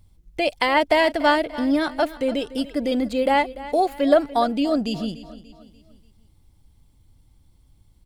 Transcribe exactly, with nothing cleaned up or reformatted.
ते ऐत ऐतवार इ'यां हफ्ते दे इक दिन जेह्ड़ा ऐ ओह् फिल्म औंदी होंदी ही।